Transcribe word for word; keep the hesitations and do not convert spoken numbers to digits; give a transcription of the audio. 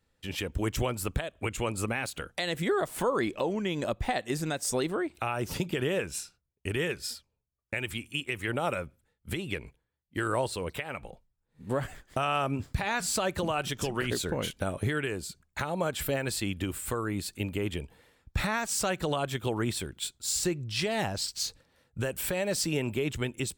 relationship. Which one's the pet? Which one's the master? And if you're a furry owning a pet, isn't that slavery? I think it is. It is. And if you eat, if you're not a vegan, you're also a cannibal. Right. Um, past psychological research. Now, here it is. How much fantasy do furries engage in? Past psychological research suggests that fantasy engagement is